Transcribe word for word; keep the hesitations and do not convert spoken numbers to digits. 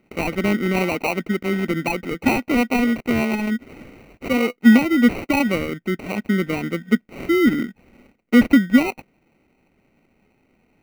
president, you know, like all the people you'd invite to a cocktail party still on. So Marty discovered through talking to them that the key is to get